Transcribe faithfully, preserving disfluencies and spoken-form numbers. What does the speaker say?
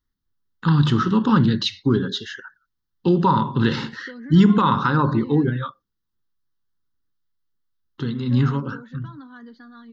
啊，九十多镑也挺贵的，其实欧镑哦不对，九十多英镑还要比镑的话，欧元要。对，您您说吧，对，九十嗯。镑的话就相当于